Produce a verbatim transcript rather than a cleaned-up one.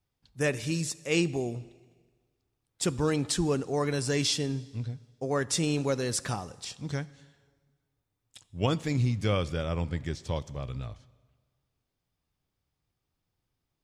that he's able to bring to an organization okay. or a team, whether it's college. Okay. One thing he does that I don't think gets talked about enough.